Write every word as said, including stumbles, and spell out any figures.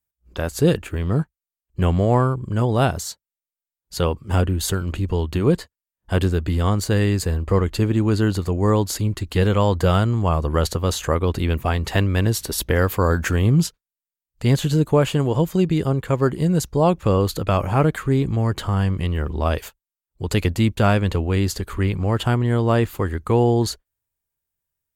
That's it, dreamer. No more, no less. So how do certain people do it? How do the Beyoncés and productivity wizards of the world seem to get it all done while the rest of us struggle to even find ten minutes to spare for our dreams? The answer to the question will hopefully be uncovered in this blog post about how to create more time in your life. We'll take a deep dive into ways to create more time in your life for your goals,